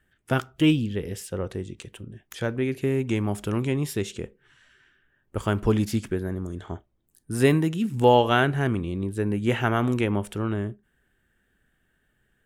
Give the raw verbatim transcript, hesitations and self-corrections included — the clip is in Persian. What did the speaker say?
و غیر استراتژیکتونه. شاید بگید که گیم آف ترون که نیستش که بخوایم پلیتیک بزنیم و اینها. زندگی واقعا همینه، یعنی زندگی هممون گیم آف ترونه.